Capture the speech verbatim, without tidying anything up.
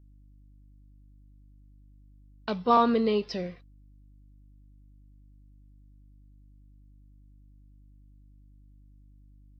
Abominator.